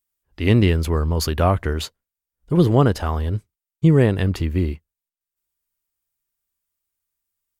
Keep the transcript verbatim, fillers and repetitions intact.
The Indians were mostly doctors. There was one Italian. He ran M T V.